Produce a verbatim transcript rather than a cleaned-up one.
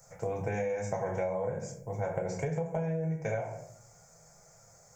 de desarrolladores, o sea, pero es que eso fue literal.